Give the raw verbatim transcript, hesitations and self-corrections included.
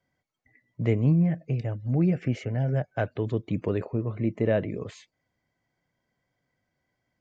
De niña era muy aficionada a todo tipo de juegos literarios.